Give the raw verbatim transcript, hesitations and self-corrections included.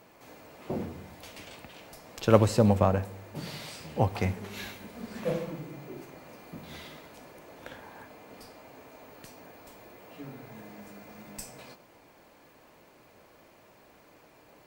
Ce la possiamo fare? Ok.